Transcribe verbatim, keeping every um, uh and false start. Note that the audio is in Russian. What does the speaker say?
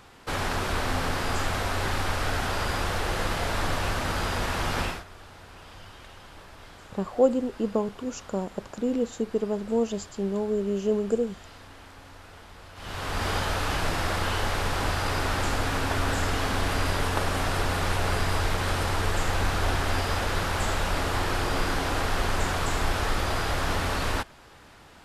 Проходим и болтушка открыли супер возможности, новый режим игры.